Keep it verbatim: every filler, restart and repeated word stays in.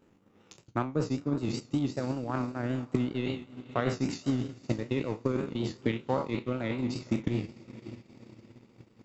Number sequence is T seven one nine three eight five six C and the date of birth is twenty-fourth April nineteen sixty-three.